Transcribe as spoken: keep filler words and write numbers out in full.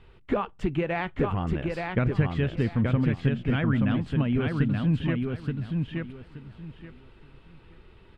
got to get active got on to this. Get active got a text yesterday from got somebody said, "Can I renounce my U S citizenship?"